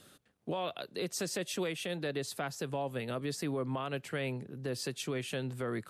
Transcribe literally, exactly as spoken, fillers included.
Well, it's a situation that is fast evolving. Obviously, we're monitoring the situation very